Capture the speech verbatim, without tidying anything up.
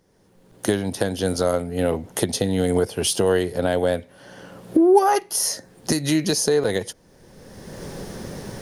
good intentions on, you know, continuing with her story. And I went, what did you just say? Like, I